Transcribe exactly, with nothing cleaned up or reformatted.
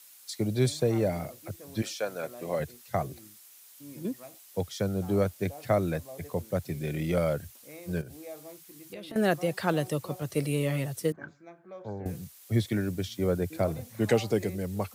Skulle du säga att du känner att du har ett kall? Mm. Och känner du att det kallet är kopplat till det du gör nu? Jag känner att det kallet är kopplat till det jag gör hela tiden. Och hur skulle du beskriva det kallet? Du kanske tänker mer makt.